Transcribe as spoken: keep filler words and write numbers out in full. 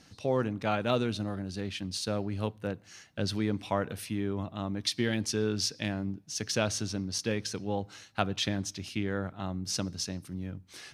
support and guide others and organizations. So we hope that as we impart a few um, experiences and successes and mistakes, that we'll have a chance to hear um, some of the same from you.